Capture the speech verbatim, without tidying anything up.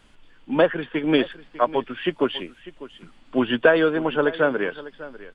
μέχρι στιγμής από τους είκοσι που ζητάει ο Δήμος Αλεξάνδρειας